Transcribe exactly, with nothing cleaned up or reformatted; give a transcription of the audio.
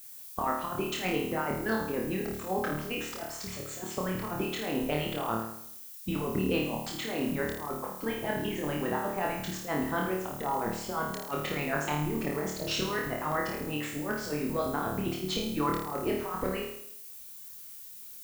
Our potty training guide will give you the full complete steps to successfully potty train any dog. You will be able to train your dog quickly and easily without having to spend hundreds of dollars on dog trainers, and you can rest assured that our techniques work, so you will not be teaching your dog improperly.